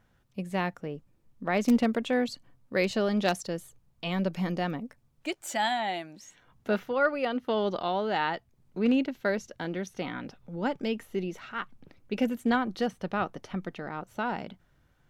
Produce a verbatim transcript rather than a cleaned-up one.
Exactly. Rising temperatures, racial injustice, and a pandemic. Good times. Before we unfold all that, we need to first understand what makes cities hot, because it's not just about the temperature outside.